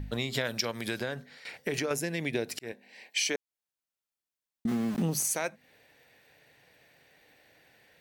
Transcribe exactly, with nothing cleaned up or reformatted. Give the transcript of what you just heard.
که انجام میدادن اجازه نمیداد که اون صد